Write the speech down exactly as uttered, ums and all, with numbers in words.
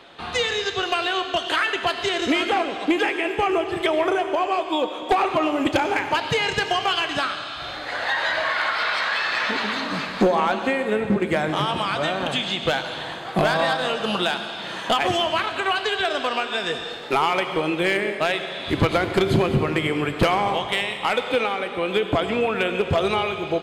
தெரியுது பெருமாளே, இப்ப காண்டி பத்தி எரியுது. நீ தான் நீ தான் என் போன் வச்சிருக்க, உடனே போமாவுக்கு கால் பண்ண வேண்டியதானே. பத்தி எரியுது போமா காண்டி தான். ஓ அதே நெருப்பு பிடிக்காது. ஆமா அதே பிடிச்சிச்சு. இப்ப வேற யாரும் எழுத முடியல. அப்போ வரக்கணும் வந்துகிட்டே இருந்த பெருமாள். நாளைக்கு வந்து இப்பதான் கிறிஸ்துமஸ் பண்டிகை முடிச்சோம். ஓகே, அடுத்த நாளைக்கு வந்து பதிமூணுல இருந்து பதினாலுக்கு